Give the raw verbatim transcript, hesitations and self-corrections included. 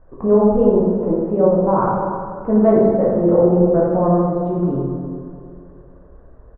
no pains to conceal the fact, convinced that he had only performed his duty.